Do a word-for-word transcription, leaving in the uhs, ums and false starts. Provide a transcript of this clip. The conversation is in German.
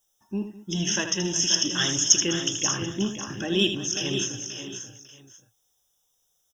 lieferten sich die einstigen Giganten Überlebenskämpfe.